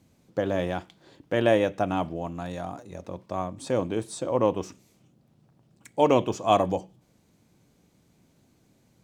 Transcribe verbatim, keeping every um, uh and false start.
pelejä, pelejä tänä vuonna ja, ja tota, se on tietysti se odotus, odotusarvo.